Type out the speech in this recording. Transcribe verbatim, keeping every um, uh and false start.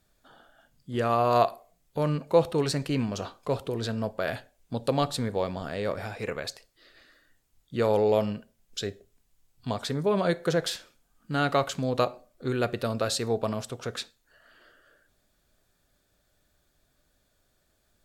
Ja on kohtuullisen kimmosa, kohtuullisen nopea, mutta maksimivoimaa ei ole ihan hirveästi. Jolloin sit maksimivoima ykköseksi, nämä kaksi muuta ylläpitoon tai sivupanostukseksi.